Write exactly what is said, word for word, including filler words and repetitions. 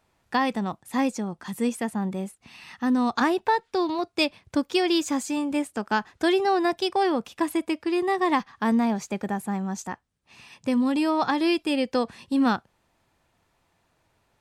ガイドの西条和久さんです。あの iPad を持って時折写真ですとか鳥の鳴き声を聞かせてくれながら案内をしてくださいました。で、森を歩いていると今